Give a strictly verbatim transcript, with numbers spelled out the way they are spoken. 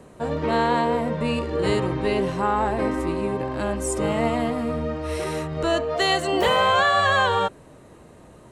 It might be a little bit hard for you to understand, but there's no